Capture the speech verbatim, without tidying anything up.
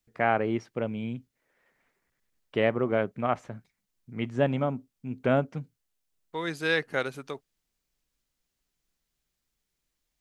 Cara, isso pra mim quebra o galho. Nossa, me desanima um tanto. Pois é, cara, você tocou